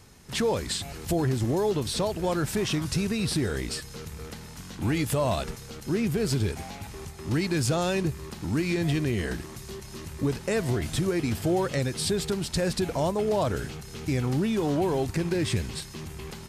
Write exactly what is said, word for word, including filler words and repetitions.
Choice for his World of Saltwater Fishing T V series. Rethought, revisited, redesigned, re-engineered. With every two eighty-four and its systems tested on the water in real-world conditions.